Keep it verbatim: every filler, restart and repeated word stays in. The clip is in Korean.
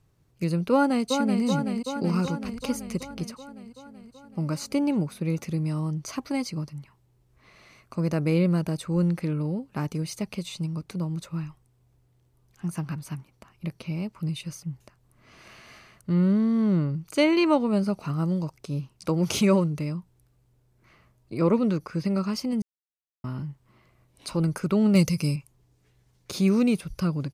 요즘 또 하나의 취미는 우하루 팟캐스트 듣기죠. 뭔가 수디님 목소리를 들으면 차분해지거든요. 거기다 매일마다 좋은 글로 라디오 시작해주시는 것도 너무 좋아요. 항상 감사합니다. 이렇게 보내주셨습니다. 음, 젤리 먹으면서 광화문 걷기. 너무 귀여운데요. 여러분도 그 생각 하시는지 모르겠지만 저는 그 동네 되게 기운이 좋다고 느껴요.